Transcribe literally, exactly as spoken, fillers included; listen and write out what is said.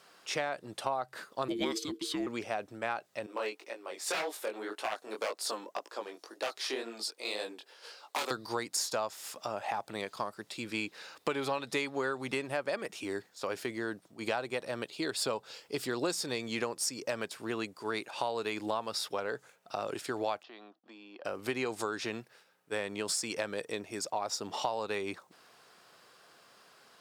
chat and talk. On the last episode, we had Matt and Mike and myself, and we were talking about some upcoming productions and other great stuff uh, happening at Concord T V. But it was on a day where we didn't have Emmett here, so I figured we got to get Emmett here. So if you're listening, you don't see Emmett's really great holiday llama sweater. Uh, if you're watching the uh, video version, then you'll see Emmett in his awesome holiday